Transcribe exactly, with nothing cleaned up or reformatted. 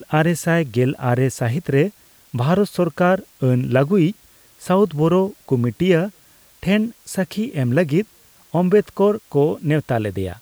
ᱟᱨᱮᱥᱟᱭ ᱜᱮᱞ ᱟᱨᱮ ᱥᱟᱹᱦᱤᱛ ᱨᱮ ᱵᱷᱟᱨᱚᱛ ᱥᱚᱨᱠᱟᱨ ᱟᱹᱱ ᱞᱟᱹᱜᱩᱭᱤᱡ ᱥᱟᱣᱩᱛᱷᱵᱚᱨᱚ ᱠᱩᱢᱩᱴᱤᱭᱟᱹ ᱴᱷᱮᱱ ᱥᱟᱹᱠᱷᱤ ᱮᱢ ᱞᱟᱹᱜᱤᱫ ᱟᱢᱵᱮᱫᱠᱚᱨ ᱠᱚ ᱱᱮᱣᱛᱟ ᱞᱮᱫᱮᱭᱟ ᱾